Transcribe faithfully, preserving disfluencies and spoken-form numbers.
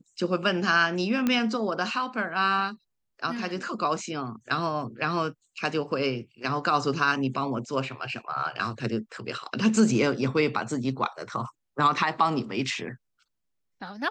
就会问他你愿不愿意做我的 helper 啊？然后他就特高兴，然后然后他就会然后告诉他你帮我做什么什么，然后他就特别好，他自己也也会把自己管得特好，然后他还帮你维持。哦，那